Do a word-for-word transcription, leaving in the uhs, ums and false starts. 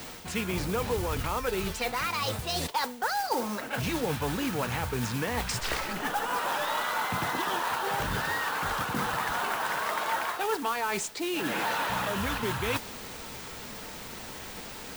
T V's number one comedy. To that I say kaboom! You won't believe what happens next. That was my iced tea. A new big game.